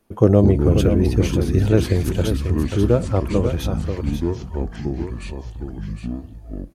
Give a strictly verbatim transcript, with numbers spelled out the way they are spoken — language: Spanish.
económico en servicios sociales e infraestructura ha progresado.